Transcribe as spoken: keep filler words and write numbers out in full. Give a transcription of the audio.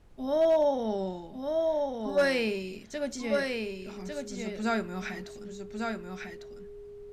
哦哦，对，这个季节，对，这个季节不知道有没有海豚，就是不知道有没有海豚。